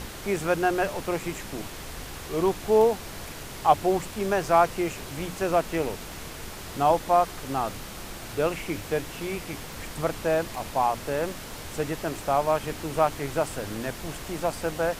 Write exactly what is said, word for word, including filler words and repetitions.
Zvedneme o trošičku ruku a pouštíme zátěž více za tělo. Naopak na delších terčích, čtvrtém a pátém, se dětem stává, že tu zátěž zase nepustí za sebe